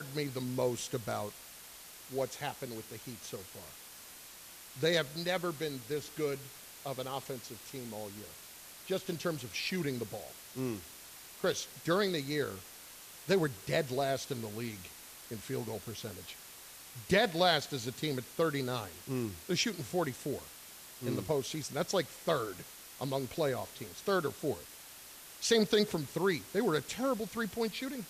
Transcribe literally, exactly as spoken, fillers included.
me the most about what's happened with the Heat so far. They have never been this good of an offensive team all year, just in terms of shooting the ball. Mm. Chris, during the year, they were dead last in the league in field goal percentage. Dead last as a team at thirty-nine. Mm. They're shooting forty-four mm. in the postseason. That's like third among playoff teams, third or fourth. Same thing from three. They were a terrible three-point shooting